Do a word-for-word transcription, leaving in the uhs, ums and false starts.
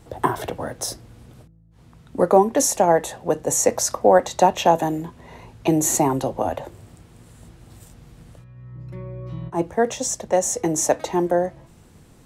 afterwards. We're going to start with the six quart Dutch oven in sandalwood. I purchased this in September